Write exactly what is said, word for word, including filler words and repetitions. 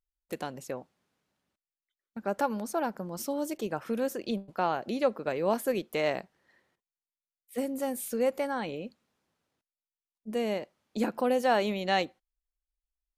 てたんですよ。だから多分おそらくもう掃除機が古いのか、威力が弱すぎて、全然吸えてない。で、いや、これじゃあ意味ないっ